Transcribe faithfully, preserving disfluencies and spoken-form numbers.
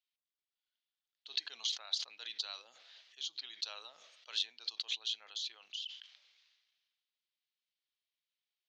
Tot i que no està estandarditzada, és utilitzada per gent de totes les generacions.